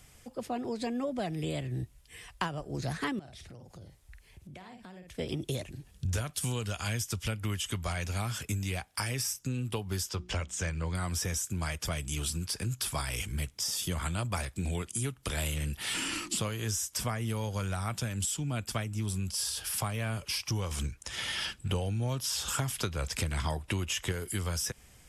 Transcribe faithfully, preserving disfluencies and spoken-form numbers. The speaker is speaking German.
von unseren Nobern lernen, aber unsere Heimatsprache, da halten wir in Ehren. Das wurde eiste platt Deutschgebeitrag in der eisten Dobiste Platt-Sendung am sechsten Mai zweitausendzwei mit Johanna Balkenhol und Breilen. So ist zwei Jahre later im Sommer zweitausendvier gestorben. Damals schaffte das keine Hauptdeutschke übersetzen.